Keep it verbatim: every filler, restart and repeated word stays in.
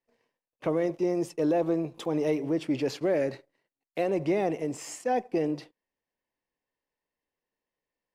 Corinthians eleven twenty-eight, which we just read, and again in Second